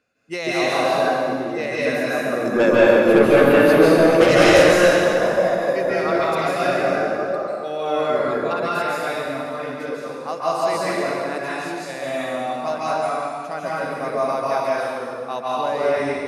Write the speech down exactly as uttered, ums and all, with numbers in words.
Yeah. Yeah. Yeah. I'll say matches, and I'm trying to think about podcast. I'll play.